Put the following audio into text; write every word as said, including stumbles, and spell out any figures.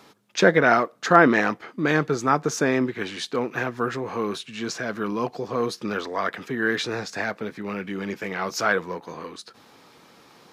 check it out. Try MAMP. MAMP is not the same because you don't have virtual host. You just have your local host, and there's a lot of configuration that has to happen if you want to do anything outside of localhost.